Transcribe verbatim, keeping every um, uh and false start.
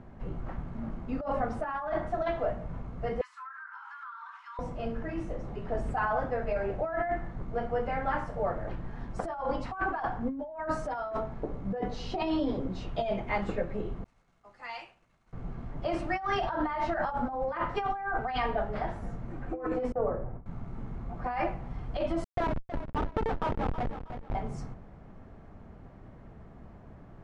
You go from solid to liquid. The disorder of the molecules increases because solid, they're very ordered, liquid, they're less ordered. So we talk about more so the change in entropy, okay, is really a measure of molecular randomness or disorder, okay? It describes the number of elements